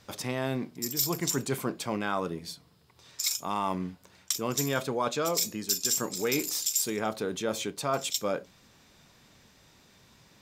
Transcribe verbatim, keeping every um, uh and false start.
Left hand, you're just looking for different tonalities. Um, the only thing you have to watch out, these are different weights, so you have to adjust your touch, but